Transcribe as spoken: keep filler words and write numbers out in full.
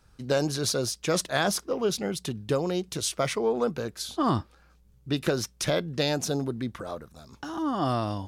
then just says, just ask the listeners to donate to Special Olympics huh. because Ted Danson would be proud of them. Oh.